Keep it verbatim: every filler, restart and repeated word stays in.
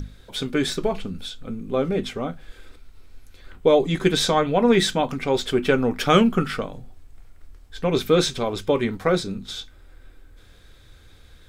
and boost the bottoms and low mids, right? Well, you could assign one of these smart controls to a general tone control. It's not as versatile as body and presence,